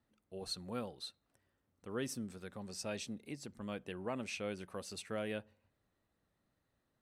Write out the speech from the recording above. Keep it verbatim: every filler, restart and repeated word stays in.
Orson Welles. The reason for the conversation is to promote their run of shows across Australia